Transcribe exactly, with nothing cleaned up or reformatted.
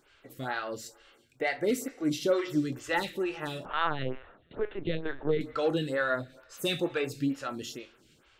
files that basically shows you exactly how I put together great golden era sample-based beats on Maschine.